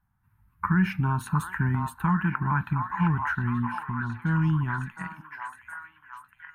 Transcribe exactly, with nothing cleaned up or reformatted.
Krishna Sastry started writing poetry from a very young age.